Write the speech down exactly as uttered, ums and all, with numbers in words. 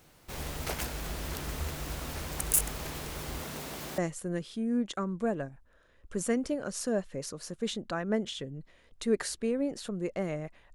Less than a huge umbrella, presenting a surface of sufficient dimension to experience from the air